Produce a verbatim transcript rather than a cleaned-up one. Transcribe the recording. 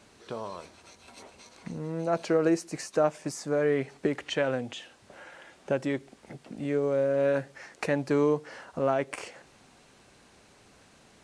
Dawn. Naturalistic stuff is very big challenge that you you uh, can do, like